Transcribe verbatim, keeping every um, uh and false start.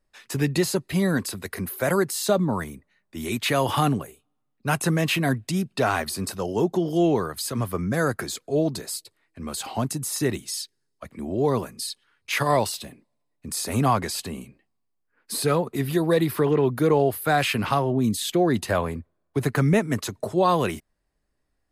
to the disappearance of the Confederate submarine, the H L Hunley, not to mention our deep dives into the local lore of some of America's oldest and most haunted cities, like New Orleans, Charleston, and Saint Augustine. So, if you're ready for a little good old-fashioned Halloween storytelling with a commitment to quality